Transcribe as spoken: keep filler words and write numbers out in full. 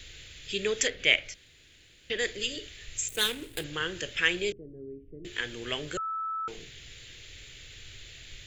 He noted that, fortunately, some among the pioneer generation are no longer around.